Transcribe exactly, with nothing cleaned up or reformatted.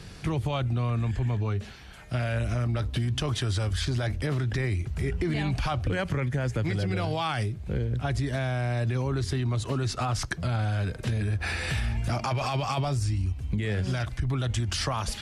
drop out no no Puma boy. Uh, and I'm like, do you talk to yourself? She's like, every day, even yeah. in public. We are broadcaster. Let me know why. Yeah. Uh, they always say you must always ask uh, the, uh, about, about, about you. Yes. Like people that you trust.